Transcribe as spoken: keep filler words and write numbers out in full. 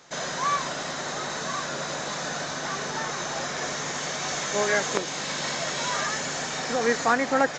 हो गया फुल। तो अभी पानी थोड़ा